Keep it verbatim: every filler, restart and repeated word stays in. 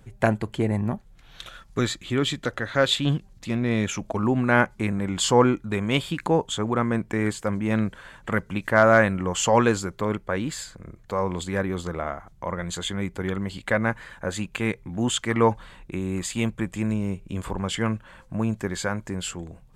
que tanto quieren, ¿no? Pues Hiroshi Takahashi tiene su columna en El Sol de México, seguramente es también replicada en los soles de todo el país, en todos los diarios de la Organización Editorial Mexicana, así que búsquelo, eh, siempre tiene información muy interesante en su